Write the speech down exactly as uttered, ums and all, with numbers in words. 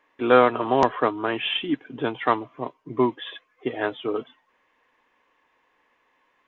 "I learn more from my sheep than from books," he answered.